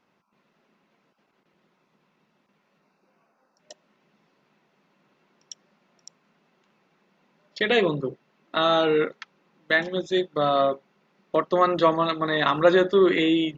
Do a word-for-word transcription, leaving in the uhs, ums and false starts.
সেটাই বন্ধু। আর band music বা বর্তমান জমানা, মানে আমরা যেহেতু এই